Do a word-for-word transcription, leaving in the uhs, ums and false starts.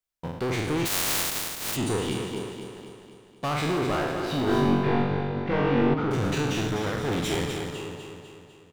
都是非剧作品。八十六版戏文女中，赵丽蓉客串周芷作为后一角。